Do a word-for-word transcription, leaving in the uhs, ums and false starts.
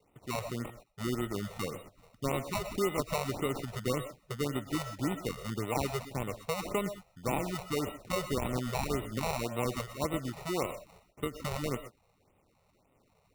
discussing, muted, and safe. Now, in part two of our conversation today, we're going to dig deeper into why this kind of person, values-based programming matters now more than ever before. Take a minute.